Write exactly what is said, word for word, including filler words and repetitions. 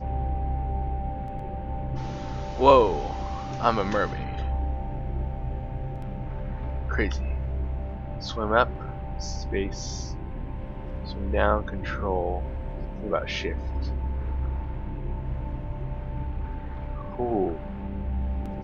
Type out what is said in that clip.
Whoa, I'm a mermaid. Crazy. Swim up, space, swim down, control. Think about shift. Cool.